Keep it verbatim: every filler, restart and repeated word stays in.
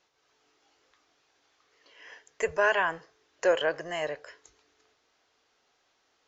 ты баран тор рагнарек